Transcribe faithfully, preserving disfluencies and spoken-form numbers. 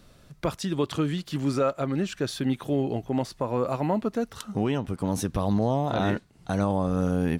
partie de votre vie qui vous a amené jusqu'à ce micro. On commence par euh, Armand peut-être ? Oui, on peut commencer par moi. Allez. Alors, euh,